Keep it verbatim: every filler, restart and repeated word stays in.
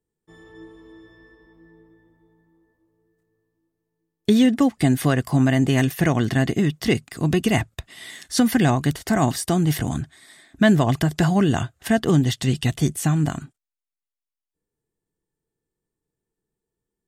I ljudboken förekommer en del föråldrade uttryck och begrepp som förlaget tar avstånd ifrån, men valt att behålla för att understryka tidsandan.